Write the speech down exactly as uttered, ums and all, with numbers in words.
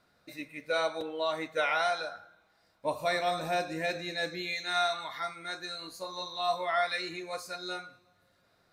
كتاب الله تعالى وخير الهدي هدي نبينا محمد صلى الله عليه وسلم